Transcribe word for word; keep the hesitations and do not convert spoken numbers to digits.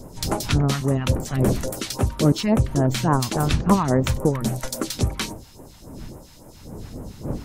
on our website, or check us out on CarSport.